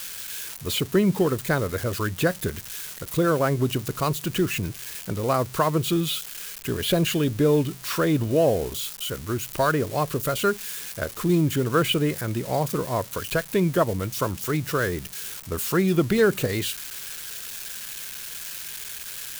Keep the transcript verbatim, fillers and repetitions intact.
The Supreme Court of Canada has rejected the clear language of the Constitution and allowed provinces to essentially build trade walls, said Bruce Pardy, a law professor at Queen's University and the author of Protecting Government from Free Trade, the Free the Beer case.